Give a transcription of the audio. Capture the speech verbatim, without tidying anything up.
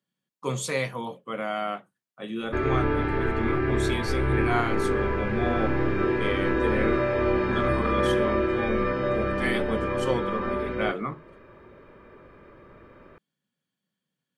consejos para ayudar como a, a que tomemos conciencia en general sobre cómo eh, tener una mejor relación con, con ustedes o entre nosotros en general, ¿no?